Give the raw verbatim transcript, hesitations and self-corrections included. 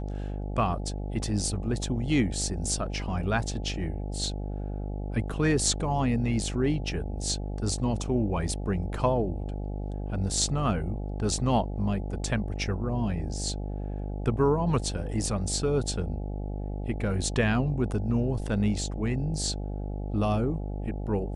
but it is of little use in such high latitudes. A clear sky in these regions does not always bring cold, and the snow does not make the temperature rise. The barometer is uncertain. It goes down with the north and east winds. Low, it brought